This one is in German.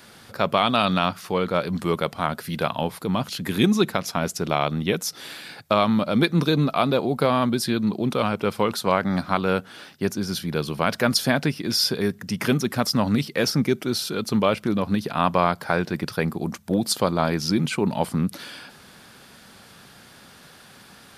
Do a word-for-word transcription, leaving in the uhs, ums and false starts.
Cabana-Nachfolger im Bürgerpark wieder aufgemacht. Grinsekatz heißt der Laden jetzt. Ähm, mittendrin an der Oker, ein bisschen unterhalb der Volkswagenhalle. Jetzt ist es wieder soweit. Ganz fertig ist äh, die Grinsekatz noch nicht. Essen gibt es äh, zum Beispiel noch nicht, aber kalte Getränke und Bootsverleih sind schon offen.